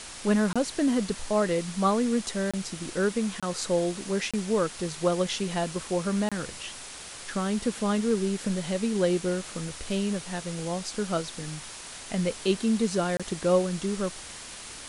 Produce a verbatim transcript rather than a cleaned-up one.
When her husband had departed, Molly returned to the Irving household where she worked as well as she had before her marriage, trying to find relief in the heavy labor from the pain of having lost her husband and the aching desire to go and do her